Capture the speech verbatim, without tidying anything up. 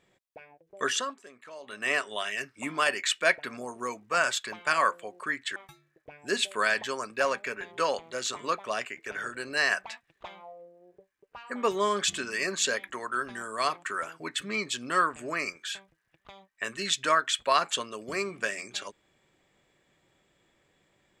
For something called an antlion, you might expect a more robust and powerful creature. This fragile and delicate adult doesn't look like it could hurt a gnat. It belongs to the insect order Neuroptera, which means nerve wings. And these dark spots on the wing veins